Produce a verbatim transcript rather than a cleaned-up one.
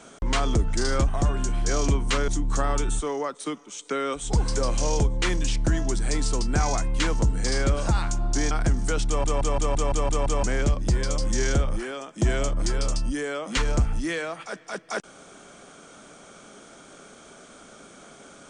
My little girl, elevator too crowded, so I took the stairs. The whole industry was hate, so now I give them hell. Been an investor, yeah, yeah, yeah, yeah, yeah, yeah, yeah. I, I, I